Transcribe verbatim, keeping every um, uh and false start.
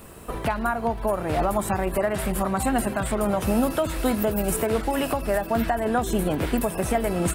Camargo Correa. Vamos a reiterar esta información hace tan solo unos minutos. Tuit del Ministerio Público que da cuenta de lo siguiente. Tipo especial del Ministerio